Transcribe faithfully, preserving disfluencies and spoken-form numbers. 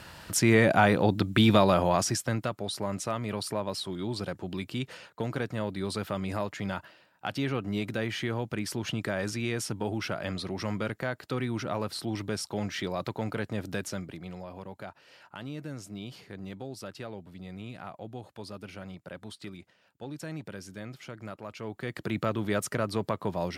aj od bývalého asistenta poslanca Miroslava Suju z Republiky, konkrétne od Jozefa Mihalčina. A tiež od niekdajšieho príslušníka es í es Bohuša M. z Ružomberka, ktorý už ale v službe skončil, a to konkrétne v decembri minulého roka. Ani jeden z nich nebol zatiaľ obvinený a oboch po zadržaní prepustili. Policajný prezident však na tlačovke k prípadu viackrát zopakoval,